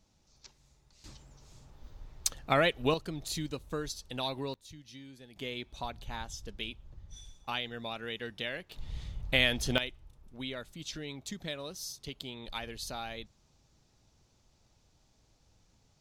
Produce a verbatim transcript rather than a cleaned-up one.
All right, welcome to the first inaugural Two Jews and a Gay podcast debate. I am your moderator, Derek, and tonight we are featuring two panelists taking either side